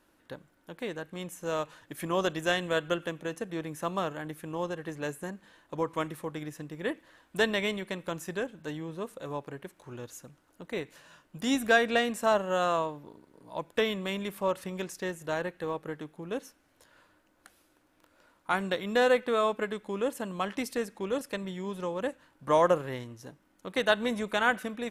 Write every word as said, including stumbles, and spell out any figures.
term. Okay, that means uh, if you know the design wet bulb temperature during summer and if you know that it is less than about twenty-four degrees centigrade, then again you can consider the use of evaporative cooler cell. Okay. These guidelines are uh, obtained mainly for single stage direct evaporative coolers, and indirect evaporative coolers and multi-stage coolers can be used over a broader range. Okay, that means you cannot simply